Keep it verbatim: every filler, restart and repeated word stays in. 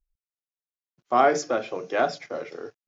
Five special guest treasure